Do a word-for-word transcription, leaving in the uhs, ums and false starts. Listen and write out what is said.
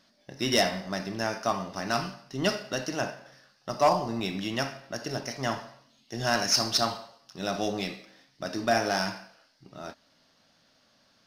cái dạng mà chúng ta cần phải nắm. Thứ nhất đó chính là nó có một cái nghiệm duy nhất, đó chính là cắt nhau. Thứ hai là song song, nghĩa là vô nghiệm. Và thứ ba là uh,